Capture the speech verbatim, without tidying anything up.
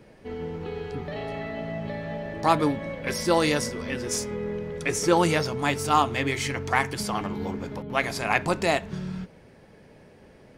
Probably as silly as as as silly as it might sound, maybe I should have practiced on it a little bit. But like I said, I put that